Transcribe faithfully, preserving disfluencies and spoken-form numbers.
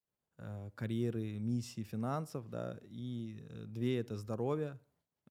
э, карьеры, миссии, финансов, да, и две — это здоровье,